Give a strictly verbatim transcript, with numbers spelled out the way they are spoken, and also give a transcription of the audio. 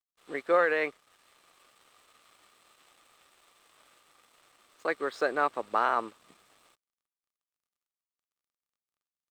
Recording. It's like we're setting off a bomb.